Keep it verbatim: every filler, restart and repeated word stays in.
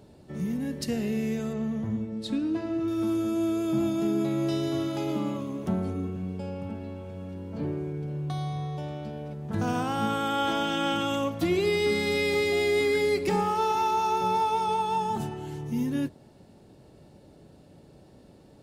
In a day or two, I'll be gone in a